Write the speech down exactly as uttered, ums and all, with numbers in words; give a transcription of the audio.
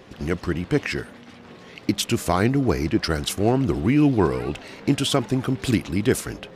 a pretty picture. It's to find a way to transform the real world into something completely different.